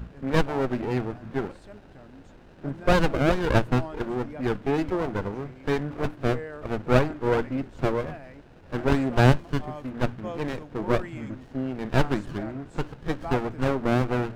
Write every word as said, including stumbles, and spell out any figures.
you never will be able to do it. In spite of all your efforts, it will be a big or little, thin or tough, of a bright or a deep color, and where you master to see nothing in it but what can be seen in every tree, such a picture was no longer